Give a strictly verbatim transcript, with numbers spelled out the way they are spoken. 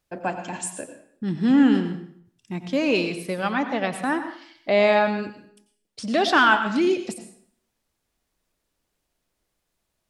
le podcast. Mm-hmm. OK, c'est vraiment intéressant. Euh, puis là, j'ai envie...